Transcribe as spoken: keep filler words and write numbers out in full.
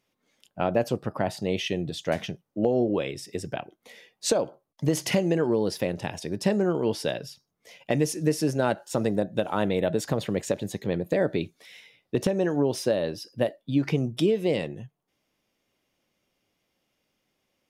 Uh, that's what procrastination, distraction always is about. So this ten minute rule is fantastic. The ten minute rule says, and this, this is not something that, that I made up. This comes from acceptance and commitment therapy. The ten minute rule says that you can give in